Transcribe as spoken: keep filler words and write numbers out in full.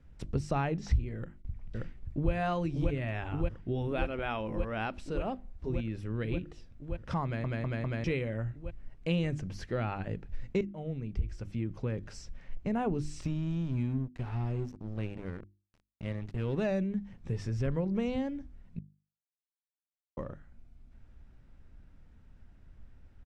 besides here. Well, yeah. Well, that about wraps it up. Please rate, comment, share, and subscribe. It only takes a few clicks. And I will see you guys later. And until then, this is Emerald Man.